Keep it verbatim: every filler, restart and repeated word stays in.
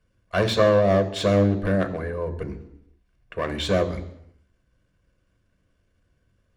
I saw out sound apparently open. twenty-seven.